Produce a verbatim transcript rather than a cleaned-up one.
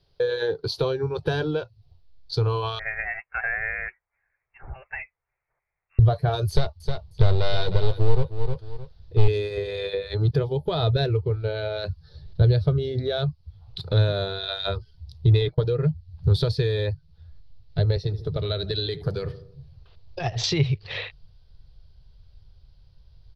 Eh, sto in un hotel, sono a in vacanza sa- dal, dal lavoro e mi trovo qua, bello, con eh, la mia famiglia eh, in Ecuador. Non so se hai mai sentito parlare dell'Ecuador. Eh sì,